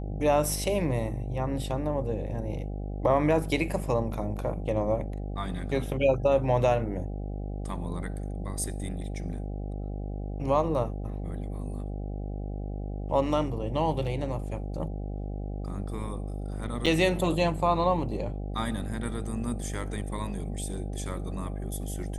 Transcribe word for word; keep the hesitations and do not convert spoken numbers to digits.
biraz şey mi? Yanlış anlamadı. Yani babam biraz geri kafalı mı kanka genel olarak? Aynen Yoksa kanka. biraz daha modern mi? Tam olarak bahsettiğin ilk cümle. Valla. Öyle valla. Ondan dolayı. Ne oldu, neyine laf yaptın? Kanka her Gezeyen aradığında tozayan falan ona mı diyor? aynen her aradığında dışarıdayım falan diyorum. İşte dışarıda ne yapıyorsun? Sürtüyor